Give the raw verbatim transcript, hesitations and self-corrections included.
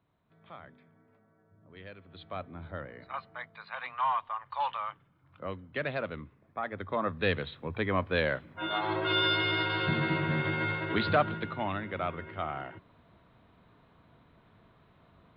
Parked. We headed for the spot in a hurry. Suspect is heading north on Coulter. Oh, get ahead of him. Park at the corner of Davis. We'll pick him up there. We stopped at the corner and got out of the car.